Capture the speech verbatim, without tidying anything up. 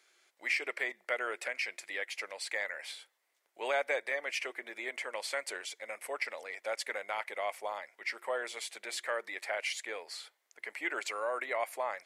We should have paid better attention to the external scanners. We'll add that damage token to the internal sensors, and unfortunately, that's going to knock it offline, which requires us to discard the attached skills. The computers are already offline,